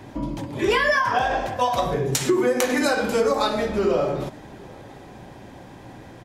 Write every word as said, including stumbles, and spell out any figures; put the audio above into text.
يلا لا وقفت. شوف هنا كده بتروح على مية دولار.